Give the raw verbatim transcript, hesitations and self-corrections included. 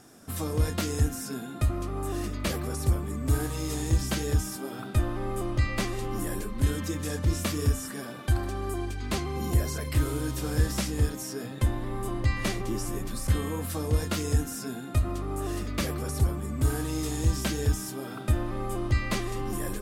Полотенце, как воспоминания из детства. Я люблю тебя пиздец как. Я закрою твое сердце из лепестков полотенца, как воспоминания из детства.